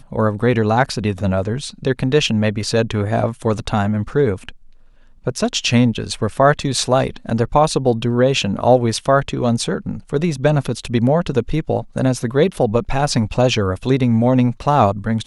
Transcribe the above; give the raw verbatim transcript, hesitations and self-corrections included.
or of greater laxity than others, their condition may be said to have for the time improved. But such changes were far too slight, and their possible duration always far too uncertain, for these benefits to be more to the people than as the grateful but passing pleasure a fleeting morning cloud brings